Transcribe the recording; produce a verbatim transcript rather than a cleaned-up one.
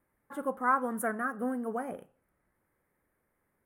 Psychological problems are not going away.